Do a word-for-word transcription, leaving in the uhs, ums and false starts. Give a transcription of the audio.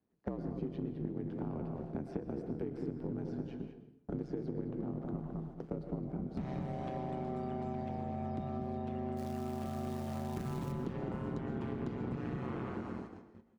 Cars in the future need to be wind-powered. That's it, that's the big, simple message. And this is a wind-powered car. The first one comes.